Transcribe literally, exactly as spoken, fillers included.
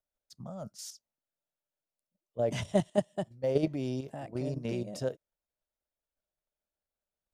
months. Like, maybe That we could be need it. to